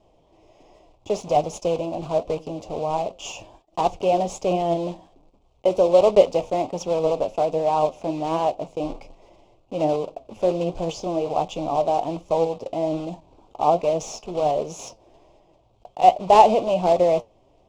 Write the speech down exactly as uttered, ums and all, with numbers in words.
just devastating and heartbreaking to watch. Afghanistan is a little bit different because we're a little bit farther out from that. I think, you know, for me personally, watching all that unfold in August was, uh, that hit me harder,